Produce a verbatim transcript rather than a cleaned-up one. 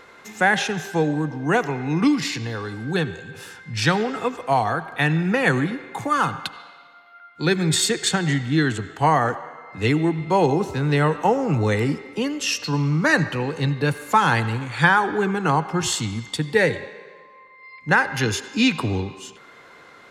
fashion-forward, revolutionary women, Joan of Arc and Mary Quant. Living six hundred years apart, they were both, in their own way, instrumental in defining how women are perceived today. Not just equals,